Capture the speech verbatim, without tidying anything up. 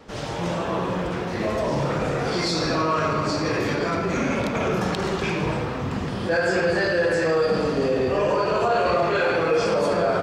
Grazie Presidente.